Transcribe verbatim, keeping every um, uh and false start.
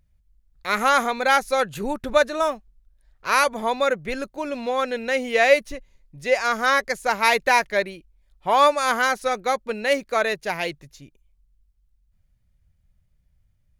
अहाँ हमरासँ झूठ बजलहुँ। आब हमर बिलकुल मन नहि अछि जे अहाँक सहायता करी। हम अहाँसँ गप नहि करय चाहैत छी।